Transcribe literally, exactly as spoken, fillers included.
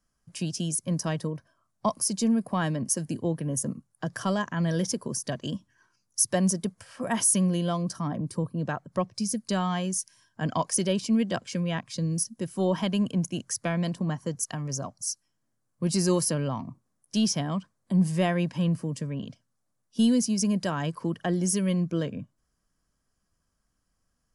treatise entitled Oxygen Requirements of the Organism, a Colour Analytical Study, spends a depressingly long time talking about the properties of dyes and oxidation reduction reactions before heading into the experimental methods and results, which is also long, detailed, and very painful to read. He was using a dye called alizarin blue.